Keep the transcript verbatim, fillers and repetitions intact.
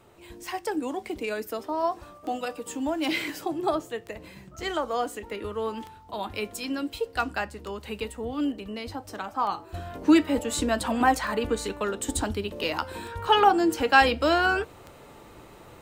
살짝 요렇게 되어 있어서 뭔가 이렇게 주머니에 손 넣었을 때, 찔러 넣었을 때 요런 어, 애지는 핏감까지도 되게 좋은 린넨 셔츠라서 구입해주시면 정말 잘 입으실 걸로 추천드릴게요. 컬러는 제가 입은